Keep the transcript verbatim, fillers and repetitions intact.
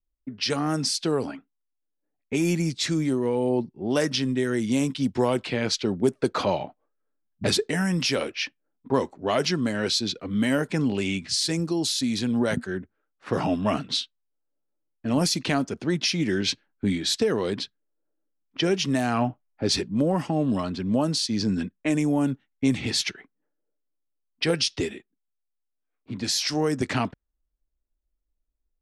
John Sterling, eighty-two-year-old legendary Yankee broadcaster with the call, as Aaron Judge broke Roger Maris's American League single-season record for home runs. And unless you count the three cheaters who use steroids, Judge now has hit more home runs in one season than anyone in history. Judge did it. He destroyed the competition.